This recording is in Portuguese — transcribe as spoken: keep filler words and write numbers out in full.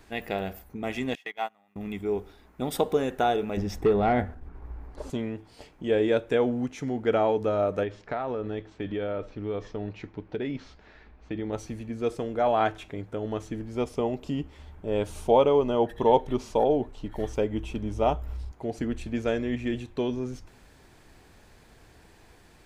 né, cara? Imagina chegar num nível não só planetário, mas estelar. Sim, e aí até o último grau da, da escala, né, que seria a civilização tipo três, seria uma civilização galáctica. Então uma civilização que, é, fora, né, o próprio Sol, que consegue utilizar, consegue utilizar a energia de todas as